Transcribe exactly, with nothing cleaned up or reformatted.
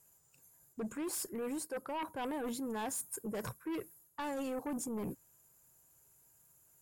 De plus, le juste au corps permet au gymnaste d'être plus aérodynamique.